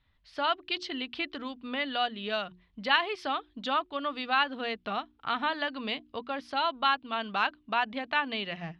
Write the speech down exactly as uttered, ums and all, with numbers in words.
सब किछु लिखित रूपमे लऽ लिअ जाहिसँ जँ कोनो विवाद होय तँ अहाँ लगमे ओकर सब बात मानबाक बाध्यता नहि रहय।